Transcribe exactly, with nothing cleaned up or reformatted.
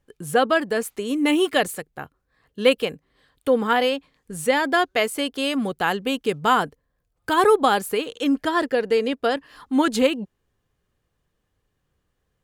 زبردستی نہیں کر سکتا لیکن تمہارے زیادہ پیسے کے مطالبے کے بعد کاروبار سے انکار کر دینے پر مجھے